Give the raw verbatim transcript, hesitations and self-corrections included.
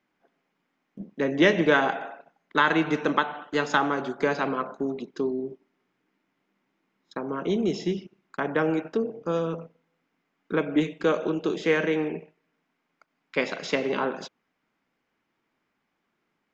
Dan dia juga lari di tempat yang sama juga sama aku gitu. Sama ini sih, kadang itu eh, lebih ke untuk sharing, kayak sharing al